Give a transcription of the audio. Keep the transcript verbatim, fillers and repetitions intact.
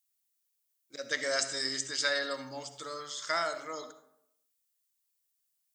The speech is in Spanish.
Ya te quedaste, viste ahí los monstruos hard rock.